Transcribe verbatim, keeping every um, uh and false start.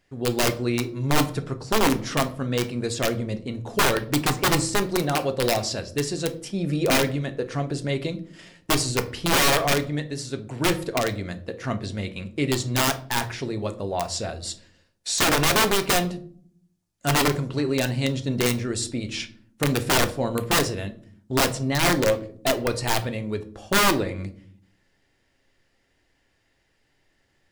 will likely move to preclude Trump from making this argument in court because it is simply not what the law says. This is a T V argument that Trump is making. This is a P R argument. This is a grift argument that Trump is making. It is not actually what the law says. So another weekend, another completely unhinged and dangerous speech from the fair former president. Let's now look at what's happening with polling